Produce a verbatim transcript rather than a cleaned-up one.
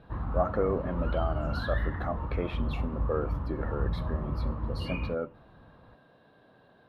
Rocco and Madonna suffered complications from the birth due to her experiencing placenta